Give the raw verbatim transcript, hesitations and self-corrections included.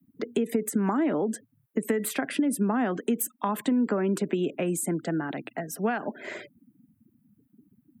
if it's mild, if the obstruction is mild, it's often going to be asymptomatic as well.